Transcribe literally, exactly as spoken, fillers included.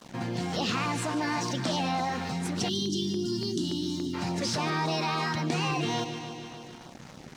You have so much to give, some change you need, so shout it out and let it